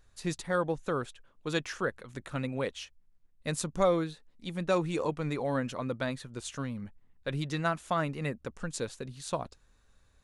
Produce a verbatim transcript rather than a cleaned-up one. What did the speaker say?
his terrible thirst was a trick of the cunning witch. And suppose, even though he opened the orange on the banks of the stream, that he did not find in it the princess that he sought.